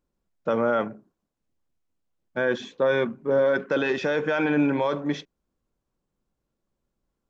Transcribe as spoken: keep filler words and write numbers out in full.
تمام. ماشي طيب، آه، انت ليه شايف يعني ان المواد مش